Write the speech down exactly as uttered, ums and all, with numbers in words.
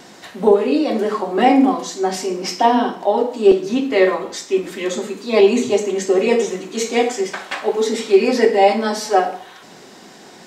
μπορεί ενδεχομένως να συνιστά ό,τι εγκύτερο στην φιλοσοφική αλήθεια, στην ιστορία της δυτικής σκέψης, όπως ισχυρίζεται ένας